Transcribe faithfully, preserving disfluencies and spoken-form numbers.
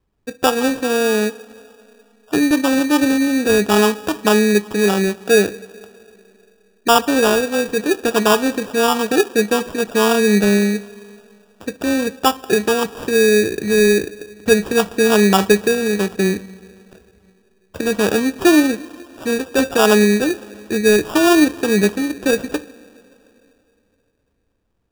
했다고 해서 한두 번 해보긴 했는데 나랑 딱 맞는 느낌은 아니었고, 나도 라이브에서도 내가 나비도 좋아하고 유정씨를 좋아하는데 그때 딱 유정씨를 벤치마킹한 나를 쓰는 거지. 그래서 엄청 중독될 줄 알았는데 이게 상황이 좀 내 생각에